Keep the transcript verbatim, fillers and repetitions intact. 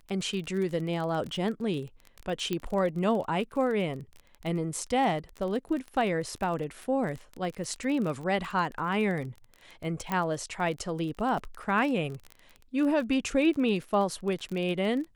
and she drew the nail out gently, but she poured no ichor in, and instead the liquid fire spouted forth like a stream of red-hot iron. And Talus tried to leap up, crying, "You have betrayed me, false witch maiden!"